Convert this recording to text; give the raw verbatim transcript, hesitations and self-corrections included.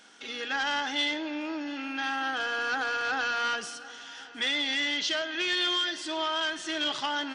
إله الناس من شر الوسواس الخناس